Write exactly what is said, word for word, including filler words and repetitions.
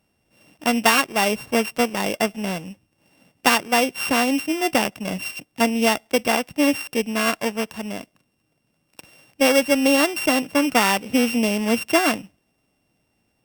And that life was the light of men. That light shines in the darkness, and yet the darkness did not overcome it. There was a man sent from God whose name was John.